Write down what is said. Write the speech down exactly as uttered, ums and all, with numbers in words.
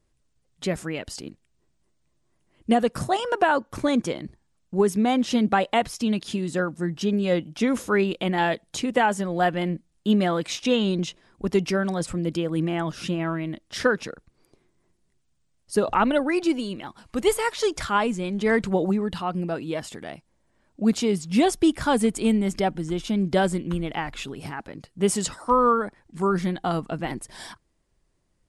Jeffrey Epstein. Now, the claim about Clinton was mentioned by Epstein accuser Virginia Giuffre in a two thousand eleven email exchange with a journalist from the Daily Mail, Sharon Churcher. So I'm going to read you the email. But this actually ties in, Jared, to what we were talking about yesterday, which is just because it's in this deposition doesn't mean it actually happened. This is her version of events.